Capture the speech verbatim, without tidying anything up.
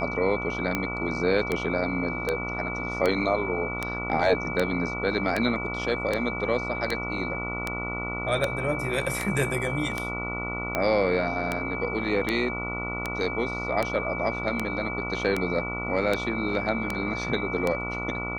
محاضرات واشيل هم الكويزات واشيل هم امتحانات الفاينل، وعادي ده بالنسبه لي، مع ان انا كنت شايفه ايام الدراسه حاجه تقيله. اه لا دلوقتي ده ده جميل. اه يعني بقول يا ريت، بص عشر اضعاف هم اللي انا كنت شايله ده، ولا اشيل هم من اللي انا شايله دلوقتي.